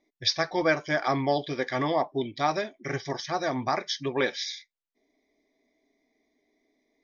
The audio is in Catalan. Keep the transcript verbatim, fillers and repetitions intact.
Està coberta amb volta de canó apuntada reforçada amb arcs doblers.